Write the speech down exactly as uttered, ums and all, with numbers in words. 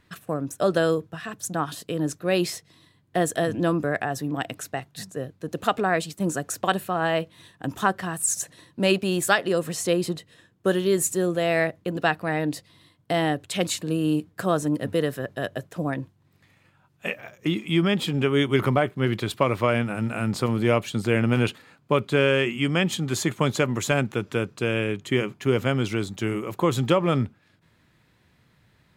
platforms, although perhaps not in as great as a number as we might expect. The, the, the popularity of things like Spotify and podcasts may be slightly overstated, but it is still there in the background, uh, potentially causing a bit of a, a, a thorn. Uh, you mentioned, we, we'll come back maybe to Spotify and, and, and some of the options there in a minute, but uh, you mentioned the six point seven percent that, that uh, two F M has risen to. Of course, in Dublin,